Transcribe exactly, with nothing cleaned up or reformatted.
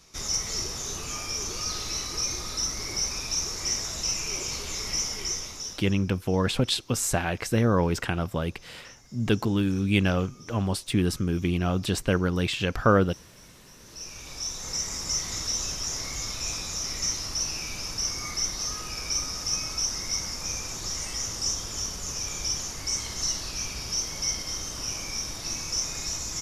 Getting divorced, which was sad because they were always kind of like the glue, you know, almost to this movie, you know, just their relationship, her, the